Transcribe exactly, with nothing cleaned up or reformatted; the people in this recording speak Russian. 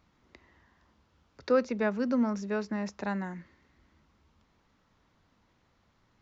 кто тебя выдумал звездная страна